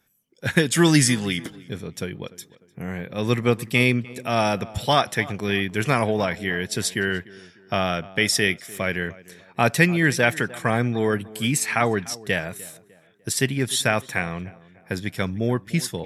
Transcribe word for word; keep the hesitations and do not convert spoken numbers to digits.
It's real easy to leap, if I'll tell you what. All right, a little bit about the game. Uh, the plot, technically, there's not a whole lot here. It's just your uh, basic fighter. Uh, ten years after crime lord Geese Howard's death, the city of Southtown has become more peaceful.